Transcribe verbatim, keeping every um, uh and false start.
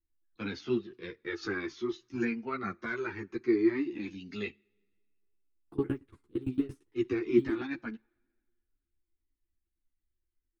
Pero eso, eh, o sea, eso es lengua natal, la gente que vive ahí, el inglés. Correcto, el inglés. Y te, y te Y hablan español.